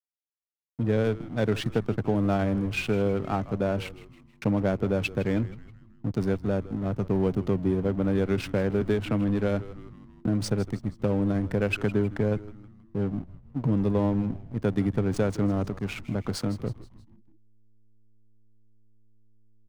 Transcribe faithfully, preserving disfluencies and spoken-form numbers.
Ugye erősítettetek online és átadás, csomagátadás terén. Ott azért lát, látható volt utóbbi években egy erős fejlődés, amennyire nem szeretik itt a online kereskedőket. Gondolom itt a digitalizációnálatok is beköszöntött.